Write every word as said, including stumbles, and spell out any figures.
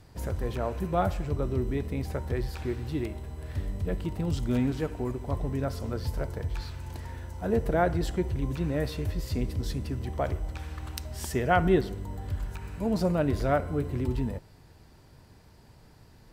Estratégia alto e baixo, o jogador B tem estratégia esquerda e direita. E aqui tem os ganhos de acordo com a combinação das estratégias. A letra A diz que o equilíbrio de Nash é eficiente no sentido de Pareto. Será mesmo? Vamos analisar o equilíbrio de Nash.